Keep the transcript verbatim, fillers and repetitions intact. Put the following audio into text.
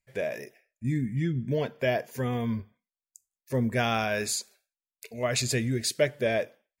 that. You you want that from from guys, or I should say you expect that